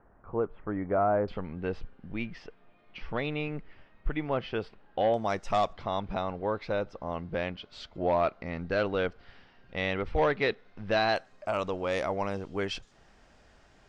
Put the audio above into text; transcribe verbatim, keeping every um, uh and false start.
clips for you guys from this week's training. Pretty much just all my top compound work sets on bench, squat, and deadlift. And before I get that out of the way, I want to wish